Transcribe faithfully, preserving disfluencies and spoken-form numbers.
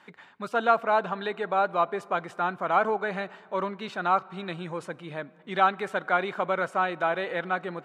मुसल्लह अफराद हमले के बाद वापस पाकिस्तान फरार हो गए हैं और उनकी शनाख्त भी नहीं हो सकी है। ईरान के सरकारी खबर रसां इदारे एरना के